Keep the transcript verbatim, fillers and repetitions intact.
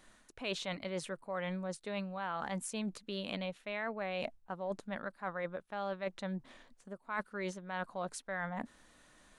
patient, it is recorded, was doing well and seemed to be in a fair way of ultimate recovery, but fell a victim to the quackeries of medical experiment.